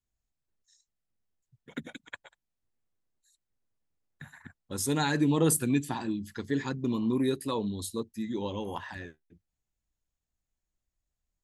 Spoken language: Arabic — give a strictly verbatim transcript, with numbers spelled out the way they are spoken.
بس انا عادي مره استنيت في ح- في كافيه لحد ما النور يطلع والمواصلات تيجي واروح عادي.